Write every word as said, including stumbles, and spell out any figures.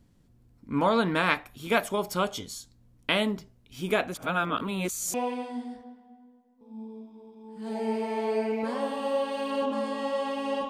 Marlon Mack, he got twelve touches. And he got this. I mean, it's.